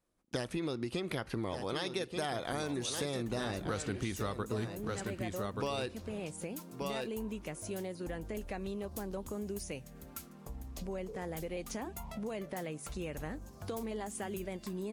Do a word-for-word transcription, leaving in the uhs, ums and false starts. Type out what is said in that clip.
that female became Captain Marvel, and I get that. I understand that. Rest in peace, Robert Lee. Rest in peace, Robert Lee. But, but darle indicaciones durante el camino cuando conduce. Vuelta a la derecha, vuelta a la izquierda, tome la salida en quinientos.